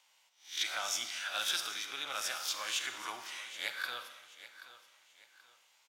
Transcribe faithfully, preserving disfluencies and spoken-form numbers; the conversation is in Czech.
přichází, ale přesto, když byly mrazy a třeba ještě budou, jak